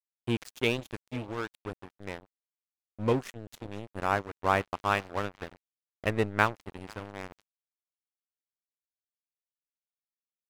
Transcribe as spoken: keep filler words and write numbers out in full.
He exchanged a few words with his men, motioned to me that I would ride behind one of them, and then mounted his own animal.